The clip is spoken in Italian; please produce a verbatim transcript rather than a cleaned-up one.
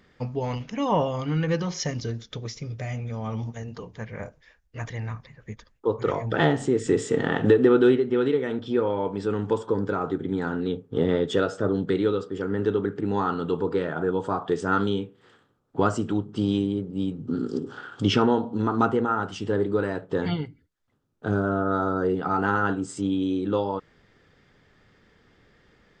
buono, però non ne vedo il senso di tutto questo impegno al momento per una triennale, capito? Un po' Perché troppo. Eh sì, sì, sì. eh, de- Devo, devo dire, devo dire che anch'io mi sono un po' scontrato i primi anni. Eh, c'era stato un periodo, specialmente dopo il primo anno, dopo che avevo fatto esami quasi tutti, di, diciamo, ma- matematici, tra virgolette, Mm, eh, analisi, logica.